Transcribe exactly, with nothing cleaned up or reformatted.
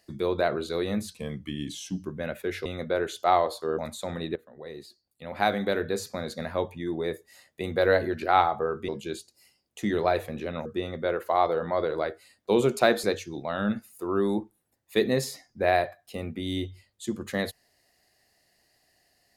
to build that resilience can be super beneficial. Being a better spouse or in so many different ways. You know, having better discipline is going to help you with being better at your job or being just to your life in general, being a better father or mother. Like those are types that you learn through fitness that can be super transformative.